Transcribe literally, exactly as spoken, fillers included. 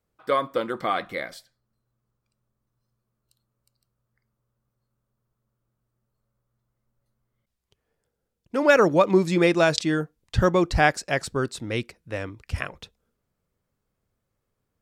On Thunder podcast. No matter what moves you made last year, TurboTax experts make them count.